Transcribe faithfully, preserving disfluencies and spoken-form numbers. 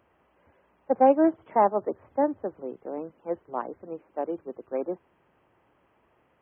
Pythagoras traveled extensively during his life, and he studied with the greatest